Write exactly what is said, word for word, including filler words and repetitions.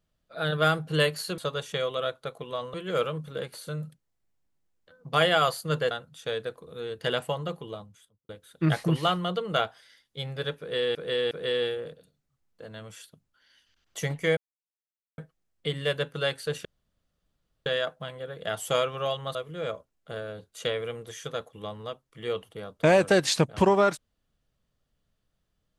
Yani ben Plex'i da şey olarak da kullanabiliyorum. Plex'in bayağı aslında denen şeyde e, telefonda kullanmıştım Plex'i. Ya kullanmadım da indirip e, e, e, denemiştim. Çünkü ille de Plex'e şey, şey yapman gerek. Ya server olmasa ya e, çevrim dışı da kullanılabiliyordu diye Evet, hatırlıyorum. evet, işte Pro Yani